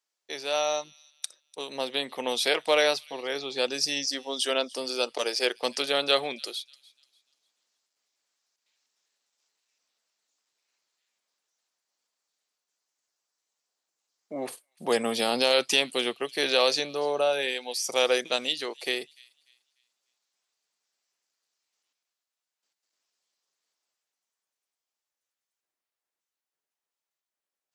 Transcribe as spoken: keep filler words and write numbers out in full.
Esa, o más bien conocer parejas por redes sociales sí, sí funciona entonces al parecer. ¿Cuántos llevan ya juntos? Uf, bueno, llevan ya tiempo. Yo creo que ya va siendo hora de mostrar el anillo, que